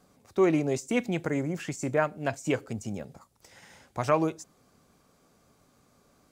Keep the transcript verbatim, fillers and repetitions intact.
в той или иной степени проявивший себя на всех континентах. Пожалуй,